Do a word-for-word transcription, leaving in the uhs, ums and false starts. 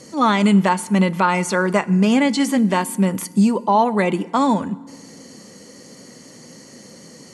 Line investment advisor that manages investments you already own.